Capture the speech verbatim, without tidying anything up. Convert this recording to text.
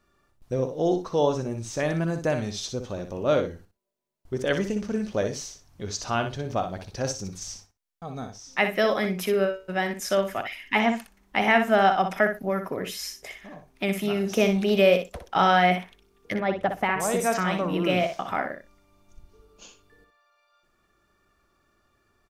They will all cause an insane amount of damage to the player below. With everything put in place, it was time to invite my contestants. Oh, nice. I've built in two events so far. I have I have a, a parkour course, oh, and if nice. you can beat it uh, in like the fastest time, you get a heart.